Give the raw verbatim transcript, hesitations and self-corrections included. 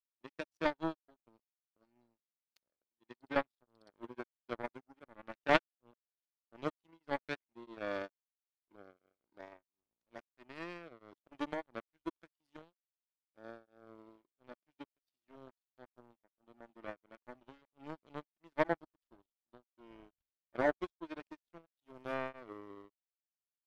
les quatre cerveaux, on, on, on, les gouvernes sont, au lieu d'avoir deux gouvernes, on en a quatre. On, on optimise en fait les, euh, le, la, la traînée. Euh, ce qu'on demande, on a plus de précision. Euh, on a plus de précision quand on, quand on demande de la, de la cambrure. On, on optimise vraiment beaucoup de choses. Donc, euh, alors on peut se poser la question si on a euh,